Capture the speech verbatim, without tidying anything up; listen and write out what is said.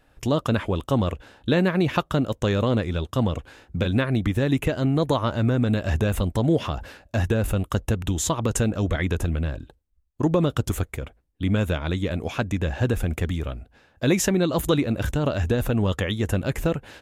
إطلاق نحو القمر لا نعني حقا الطيران إلى القمر، بل نعني بذلك أن نضع أمامنا أهدافا طموحة، أهدافا قد تبدو صعبة أو بعيدة المنال. ربما قد تفكر: لماذا علي أن أحدد هدفا كبيرا؟ أليس من الأفضل أن أختار أهدافا واقعية أكثر؟